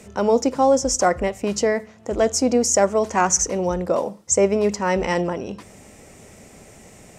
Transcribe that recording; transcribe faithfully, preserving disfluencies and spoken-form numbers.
A multi-call is a StarkNet feature that lets you do several tasks in one go, saving you time and money.